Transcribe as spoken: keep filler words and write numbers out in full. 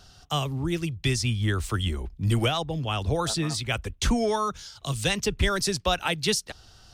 a really busy year for you. New album, Wild Horses. Uh-huh. You got the tour, event appearances. But I just,